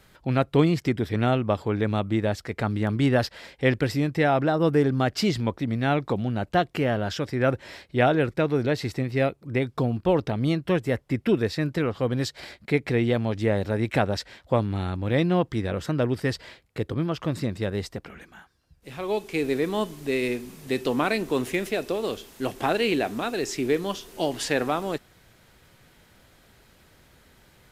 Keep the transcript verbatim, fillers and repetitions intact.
Un acto institucional bajo el lema Vidas que cambian vidas. El presidente ha hablado del machismo criminal como un ataque a la sociedad y ha alertado de la existencia de comportamientos y actitudes entre los jóvenes que creíamos ya erradicadas. Juanma Moreno pide a los andaluces que tomemos conciencia de este problema. Es algo que debemos de, de tomar en conciencia todos, los padres y las madres, si vemos, observamos.